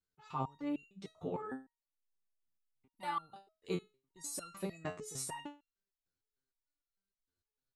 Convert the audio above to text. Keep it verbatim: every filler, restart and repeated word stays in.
holiday decor. Now, it is something that is a sad